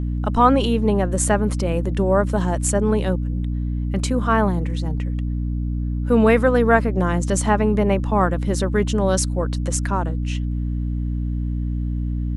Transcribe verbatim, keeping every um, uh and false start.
Upon the evening of the seventh day, the door of the hut suddenly opened, and two Highlanders entered, whom Waverley recognized as having been a part of his original escort to this cottage.